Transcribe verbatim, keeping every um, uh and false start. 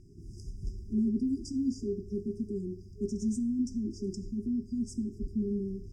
I would like to issue the public again that it is our intention to have a replacement for Commonwealth